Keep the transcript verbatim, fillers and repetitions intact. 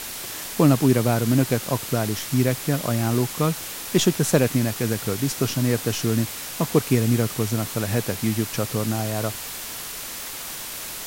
Holnap újra várom Önöket aktuális hírekkel, ajánlókkal, és hogyha szeretnének ezekről biztosan értesülni, akkor kérem iratkozzanak fel a Hetek YouTube csatornájára.